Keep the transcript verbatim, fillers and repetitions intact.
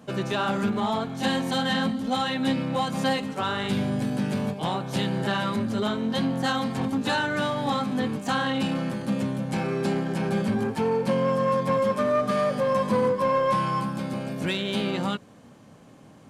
The Jarramontes unemployment was a crime, marching down to London town from Jarrow on the Tyne. Three hundred